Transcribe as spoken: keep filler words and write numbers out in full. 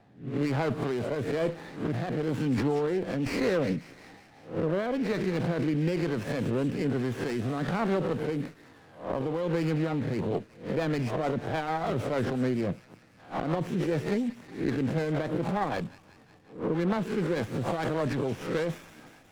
we hopefully associate with happiness and joy and sharing. Without injecting a totally negative sentiment into this season, I can't help but think of the well-being of young people damaged by the power of social media. I'm not suggesting you can turn back the tide, but we must address the psychological stress